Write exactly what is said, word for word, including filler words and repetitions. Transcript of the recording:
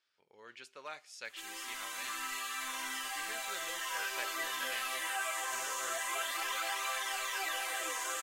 or just the last section to see how it ends. If you're here for the middle part that isn't an accident,